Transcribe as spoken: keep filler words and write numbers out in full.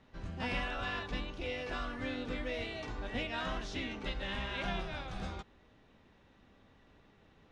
I got a wife and kids on a Ruby Red, but they gonna shoot me down.